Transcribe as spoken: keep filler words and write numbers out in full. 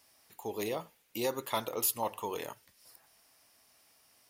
Korea, eher bekannt als Nordkorea.